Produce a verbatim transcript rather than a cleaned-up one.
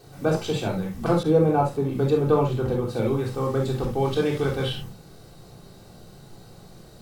bez przesiadek. Pracujemy nad tym i będziemy dążyć do tego celu. Jest to, będzie to połączenie, które też